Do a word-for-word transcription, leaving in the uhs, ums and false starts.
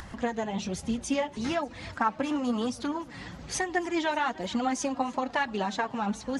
Încredere în justiție. Eu, ca prim-ministru, sunt îngrijorată și nu mă simt confortabilă, așa cum am spus.